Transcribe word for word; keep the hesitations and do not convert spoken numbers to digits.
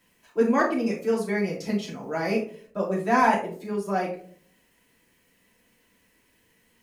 With marketing, it feels very intentional, right? But with that, it feels like